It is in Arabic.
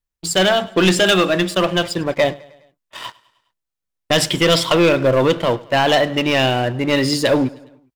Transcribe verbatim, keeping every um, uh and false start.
سنة كل سنة ببقى نفسي اروح نفس المكان. ناس كتير اصحابي جربتها وبتاع، لا الدنيا الدنيا لذيذة قوي.